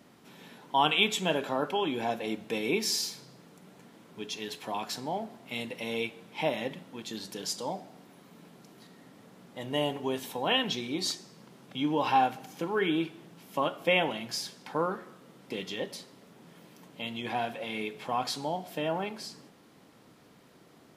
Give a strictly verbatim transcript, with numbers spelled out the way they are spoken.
On each metacarpal, you have a base, which is proximal, and a head, which is distal. And then with phalanges, you will have three phalanx per digit, and you have a proximal phalanx,